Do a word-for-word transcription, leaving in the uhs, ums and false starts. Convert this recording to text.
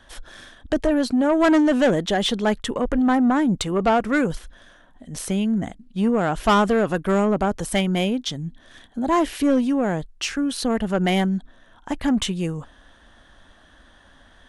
but there is no one in the village I should like to open my mind to about Ruth, and seeing that you are a father of a girl about the same age, and, and that I feel you are a true sort of a man, I come to you."